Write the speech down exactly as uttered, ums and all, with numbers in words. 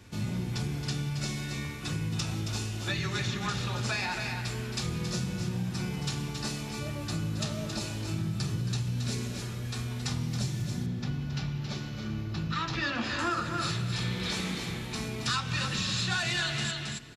Bet you wish you weren't so fat. I've been hurt.